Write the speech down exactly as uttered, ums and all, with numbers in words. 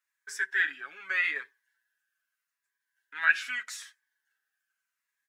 Você teria um meia mais fixo,